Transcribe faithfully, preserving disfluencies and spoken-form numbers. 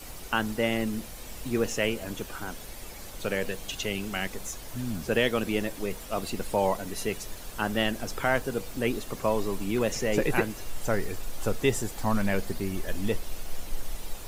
and then U S A and Japan. So they're the cha-ching markets. Mm. So they're going to be in it with obviously the four and the six. And then as part of the latest proposal, the U S A so and... It, sorry, so this is turning out to be a little...